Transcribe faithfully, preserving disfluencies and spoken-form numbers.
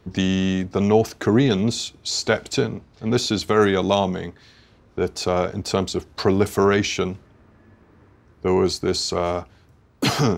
The, the North Koreans stepped in, and this is very alarming, that uh, in terms of proliferation, there was this uh,